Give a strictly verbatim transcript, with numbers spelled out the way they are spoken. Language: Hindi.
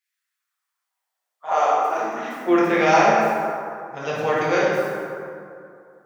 हाँ, आई थिंक पुर्तगाल मतलब पोर्टुगल।